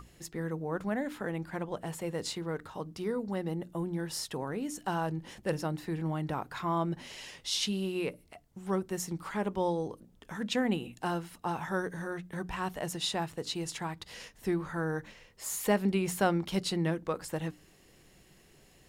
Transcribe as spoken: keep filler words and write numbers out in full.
Spirit Award winner for an incredible essay that she wrote called Dear Women, Own Your Stories, uh, that is on food and wine dot com. She wrote this incredible her journey of uh, her, her her path as a chef that she has tracked through her seventy-some kitchen notebooks that have